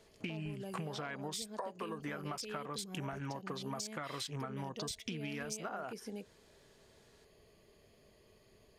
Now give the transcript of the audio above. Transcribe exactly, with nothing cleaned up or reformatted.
Y como sabemos, todos los días más carros y más motos, más carros y más motos y vías nada.